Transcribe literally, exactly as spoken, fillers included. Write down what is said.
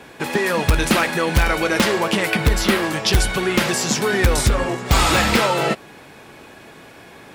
The feel, but it's like no matter what I do, I can't convince you to just believe this is real. So I let go.